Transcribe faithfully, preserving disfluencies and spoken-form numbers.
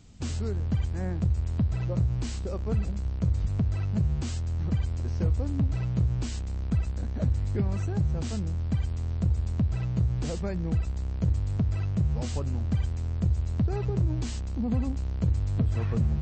Good. Eh. Sợ phân. Sợ phân. Comment ça, ça pas non? Ça pas non. Non, pas de nom. Ça pas de nom. Ça pas de nom.